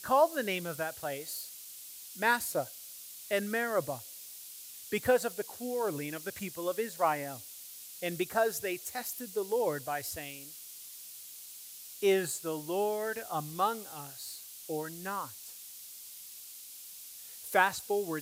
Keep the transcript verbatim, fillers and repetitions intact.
called the name of that place Massah and Meribah, because of the quarreling of the people of Israel, and because they tested the Lord by saying, "Is the Lord among us or not?" Fast forward